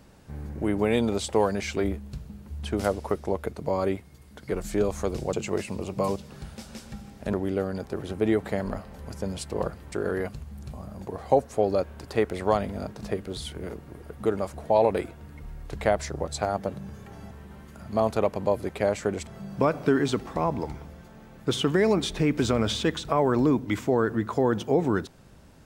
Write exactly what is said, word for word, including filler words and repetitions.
We went into the store initially to have a quick look at the body, to get a feel for the, what the situation was about. And we learned that there was a video camera within the store area. Uh, we're hopeful that the tape is running and that the tape is uh, good enough quality to capture what's happened. Uh, mounted up above the cash register. But there is a problem. The surveillance tape is on a six-hour loop before it records over its